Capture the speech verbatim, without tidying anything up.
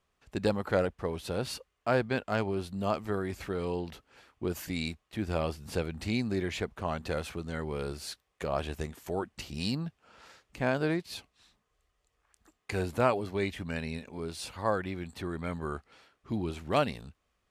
the democratic process. I admit I was not very thrilled with the two thousand seventeen leadership contest when there was, gosh, I think fourteen candidates, because that was way too many, and it was hard even to remember who was running